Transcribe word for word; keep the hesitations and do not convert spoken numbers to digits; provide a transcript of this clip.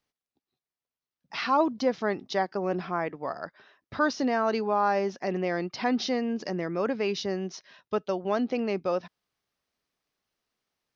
how different Jekyll and Hyde were, personality-wise and in their intentions and their motivations, but the one thing they both